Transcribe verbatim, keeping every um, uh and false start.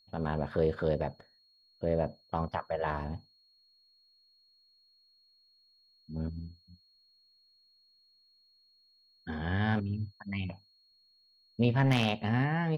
ประมาณแบบเคยเคยแบบเคยแบบลองจับเวลาไหมอืมอ่ามีแผนกมีแผนกอ่ามี